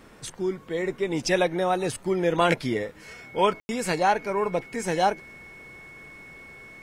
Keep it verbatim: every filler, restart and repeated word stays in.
school पेड़ के नीचे लगने वाले स्कूल निर्माण किए और तीस हजार करोड़ बत्तीस हजार